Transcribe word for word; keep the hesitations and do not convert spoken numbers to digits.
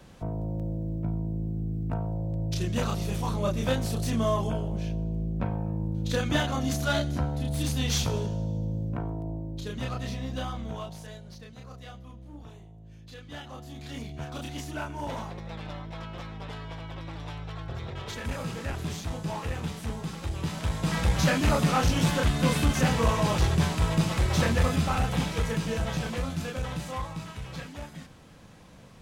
J'aime bien quand il fait froid, qu'on voit tes veines sur tes mains rouges. J'aime bien quand distraite, tu te suces les cheveux. J'aime bien quand t'es gêné d'un mot obscène. J'aime bien quand t'es un peu bourré. J'aime bien quand tu cries, quand tu cries sous l'amour. J'aime bien quand je m'énerve, je comprends rien du tout. J'aime bien quand tu rajustes ton soutien-gorge. J'aime bien quand tu parles à tout que t'aimes bien. J'aime bien quand tu t'éveilles ensemble.